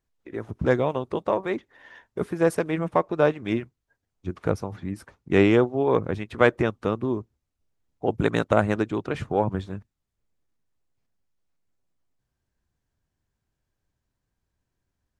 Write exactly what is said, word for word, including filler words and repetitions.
Seria muito legal, não. Então talvez eu fizesse a mesma faculdade mesmo, de educação física. E aí eu vou, a gente vai tentando complementar a renda de outras formas, né?